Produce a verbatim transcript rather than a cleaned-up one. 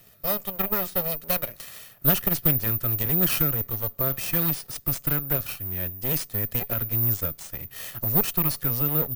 Ну, тут другого слова не подобрать. Наш корреспондент Ангелина Шарыпова пообщалась с пострадавшими от действия этой организации. Вот что рассказала